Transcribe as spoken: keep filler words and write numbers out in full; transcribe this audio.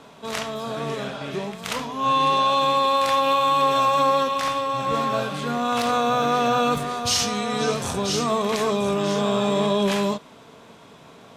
شیر خدا